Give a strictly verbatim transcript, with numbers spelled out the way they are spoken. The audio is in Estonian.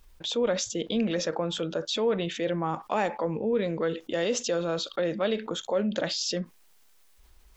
Suuresti Inglise konsultatsioonifirma A E C O M uuringul ja Eesti osas olid valikus kolm trassi.